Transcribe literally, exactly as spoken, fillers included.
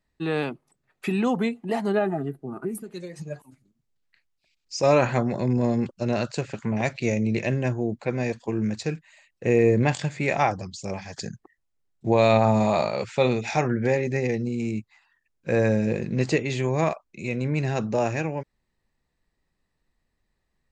ال- في اللوبي نحن لا نعرفها، أليس كذلك يا أخي؟ صراحة م- م- أنا أتفق معك، يعني لأنه كما يقول المثل آه، ما خفي أعظم صراحة. و فالحرب الباردة يعني آه، نتائجها يعني منها الظاهر